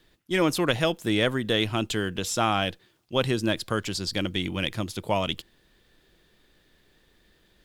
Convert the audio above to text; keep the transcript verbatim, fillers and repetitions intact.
you know, and sort of help the everyday hunter decide what his next purchase is going to be when it comes to quality.